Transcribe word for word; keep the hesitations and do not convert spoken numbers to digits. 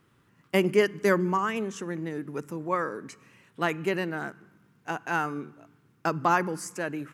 and get their minds renewed with the Word, like get in a, a, um, a Bible study